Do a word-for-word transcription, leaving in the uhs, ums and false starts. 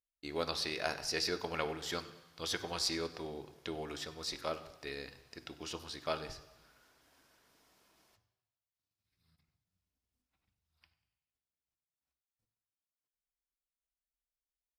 Y bueno, sí, así ha sido como la evolución. No sé cómo ha sido tu, tu evolución musical, de, de tus gustos musicales.